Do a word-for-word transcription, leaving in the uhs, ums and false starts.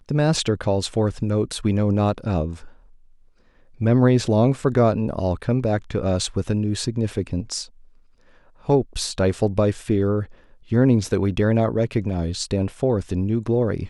The Master calls forth notes we know not of. Memories long forgotten all come back to us with a new significance. Hopes stifled by fear, yearnings that we dare not recognize, stand forth in new glory.